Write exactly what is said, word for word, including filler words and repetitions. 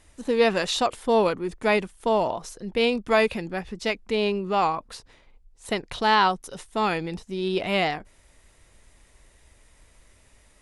The river shot forward with greater force, and being broken by projecting rocks, sent clouds of foam into the air.